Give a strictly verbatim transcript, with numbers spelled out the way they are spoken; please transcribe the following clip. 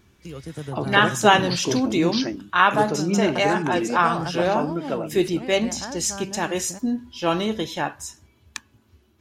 Nach seinem Studium arbeitete er als Arrangeur für die Band des Gitarristen Johnny Richards.